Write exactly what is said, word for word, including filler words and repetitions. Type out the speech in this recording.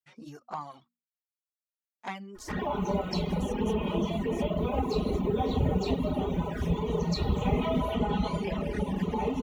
You are. And